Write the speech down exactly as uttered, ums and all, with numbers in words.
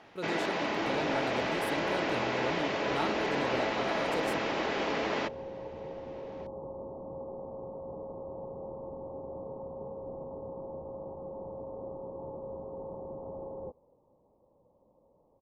ಪ್ರದೇಶ ಮತ್ತು ತೆಲಂಗಾಣದಲ್ಲಿ ಸಂಕ್ರಾಂತಿ ಹಬ್ಬವನ್ನು ನಾಲ್ಕು ದಿನಗಳ ಕಾಲ ಆಚರಿಸುತ್ತಾರೆ.